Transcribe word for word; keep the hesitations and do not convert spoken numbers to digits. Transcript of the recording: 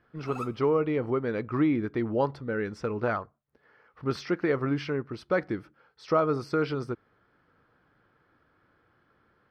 when the majority of women agree that they want to marry and settle down. From a strictly evolutionary perspective, Strava's assertion is that